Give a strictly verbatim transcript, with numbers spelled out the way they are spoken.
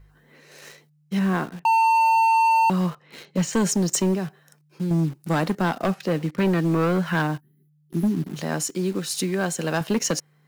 Ja. Og jeg sidder sådan og tænker, hmm, hvor er det bare ofte, at vi på en eller anden måde har ladet os ego styre os, eller i hvert fald ikke så